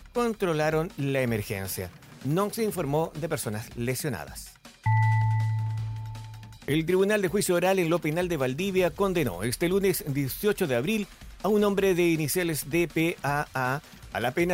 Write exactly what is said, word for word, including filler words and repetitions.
controlaron la emergencia. No se informó de personas lesionadas. El Tribunal de Juicio Oral en lo Penal de Valdivia condenó este lunes dieciocho de abril a un hombre de iniciales D P A A a la pena